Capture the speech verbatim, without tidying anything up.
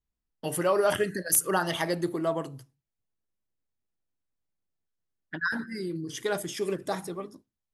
وفي الاول والاخر انت مسؤول عن الحاجات دي كلها برضه. انا عندي مشكله في الشغل بتاعتي برضه.